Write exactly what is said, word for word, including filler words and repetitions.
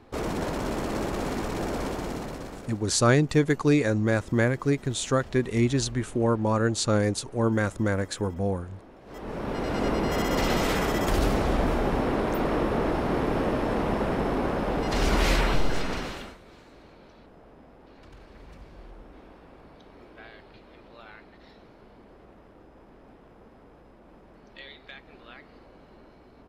It was scientifically and mathematically constructed ages before modern science or mathematics were born.